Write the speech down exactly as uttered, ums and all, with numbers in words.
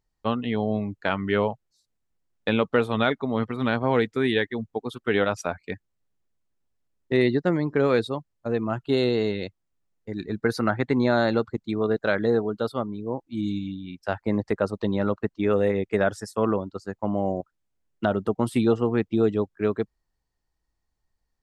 y un cambio en lo personal, como mi personaje favorito, diría que un poco superior a Sasuke. Eh, yo también creo eso. Además que el, el personaje tenía el objetivo de traerle de vuelta a su amigo y Sasuke en este caso tenía el objetivo de quedarse solo. Entonces, como Naruto consiguió su objetivo, yo creo que